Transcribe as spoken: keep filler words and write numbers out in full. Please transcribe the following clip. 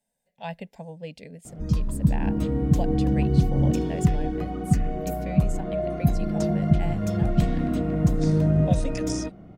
I could probably do with some tips about what to reach for in those moments if food is something that brings you comfort and nourishment. I think it's